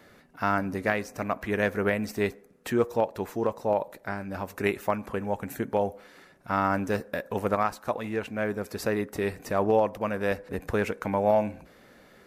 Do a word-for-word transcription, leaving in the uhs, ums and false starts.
and the guys turn up here every Wednesday, two o'clock till four o'clock, and they have great fun playing walking football. And uh, over the last couple of years now, they've decided to, to award one of the, the players that come along